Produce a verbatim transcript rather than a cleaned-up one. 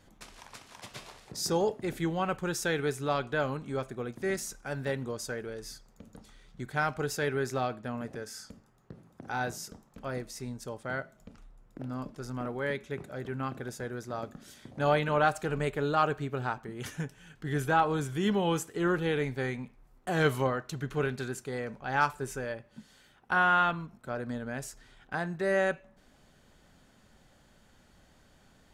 So if you want to put a sideways log down, you have to go like this and then go sideways. You can't put a sideways log down like this, as I've seen so far. No, doesn't matter where I click, I do not get a sideways log. Now I know that's going to make a lot of people happy because that was the most irritating thing ever to be put into this game, I have to say. Um, God, I made a mess. And uh,